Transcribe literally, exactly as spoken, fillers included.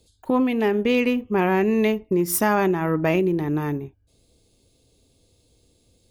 Kumi na mbili mara nne ni sawa na arobaini na nane.